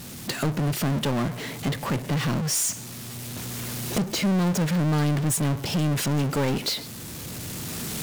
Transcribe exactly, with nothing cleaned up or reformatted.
to open the front door and quit the house. The tumult of her mind was now painfully great.